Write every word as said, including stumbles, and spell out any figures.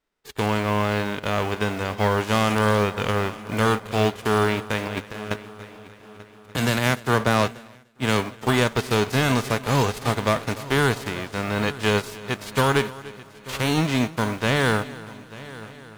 that's going on uh, within the horror genre or, the, or nerd culture or anything like that. And then after about, you know, three episodes in, it's like, oh, let's talk about conspiracies. And then it just, it started changing from there.